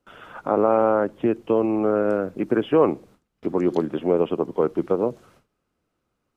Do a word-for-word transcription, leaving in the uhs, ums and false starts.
αλλά και των ε, υπηρεσιών του Υπουργείου Πολιτισμού εδώ στο τοπικό επίπεδο.